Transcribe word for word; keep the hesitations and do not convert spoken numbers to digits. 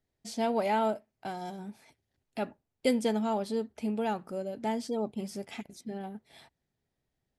其实我要呃要认真的话，我是听不了歌的。但是我平时开车，